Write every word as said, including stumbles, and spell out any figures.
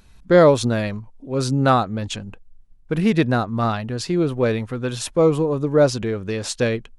Beryl's name was not mentioned, but he did not mind, as he was waiting for the disposal of the residue of the estate.